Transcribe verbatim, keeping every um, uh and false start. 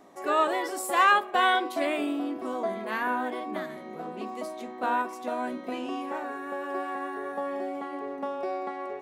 Go, there's a southbound train pulling out at nine. We'll leave this jukebox joint behind.